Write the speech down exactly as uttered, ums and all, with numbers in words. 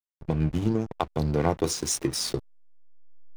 Bambino abbandonato a se stesso.